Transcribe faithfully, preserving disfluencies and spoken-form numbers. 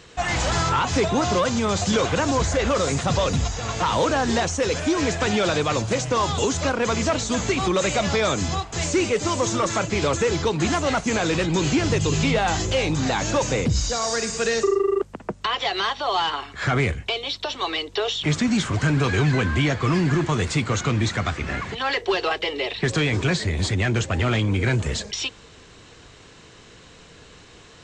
Hace cuatro años logramos el oro en Japón. Ahora la selección española de baloncesto busca revalidar su título de campeón. Sigue todos los partidos del combinado nacional en el Mundial de Turquía en la COPE. Ha llamado a... Javier. En estos momentos... Estoy disfrutando de un buen día con un grupo de chicos con discapacidad. No le puedo atender. Estoy en clase enseñando español a inmigrantes. Sí.